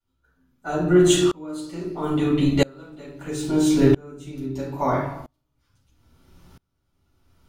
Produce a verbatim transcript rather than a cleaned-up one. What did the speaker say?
Albrecht, who was still on duty, developed a Christmas liturgy with the choir.